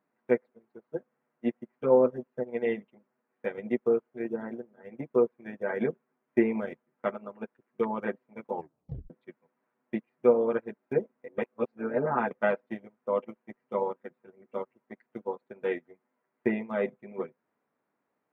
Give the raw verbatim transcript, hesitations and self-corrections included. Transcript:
Expenses ഈ fixed overheads എങ്ങനെയായിരിക്കും? Seventy percentage ആയാലും നയൻറ്റി പെർസെൻറ്റേജ് ആയാലും സെയിം ആയിരിക്കും. കാരണം നമ്മൾ ഫിക്സ്ഡ് ഓവർഹെഡ്സിന്റെ കോൺസെപ്റ്റ് ഫിക്സ്ഡ് ഓവർഹെഡ്സ് എല്ലാ കാസ്റ്റിലും ടോട്ടൽ ഫിക്സ്ഡ് ഓവർഹെഡ്സ് അല്ലെങ്കിൽ ടോട്ടൽ ഫിക്സ്ഡ് കോസ്റ്റ് എന്തായിരിക്കും? സെയിം ആയിരിക്കും എന്ന് പറയും.